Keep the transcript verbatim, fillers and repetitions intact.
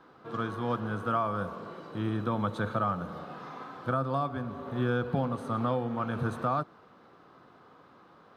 proizvodnje zdrave i domaće hrane. Grad Labin je ponosan na ovu manifestaciju.